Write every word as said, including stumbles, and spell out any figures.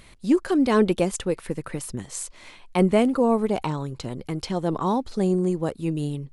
You come down to Guestwick for the Christmas, and then go over to Allington and tell them all plainly what you mean.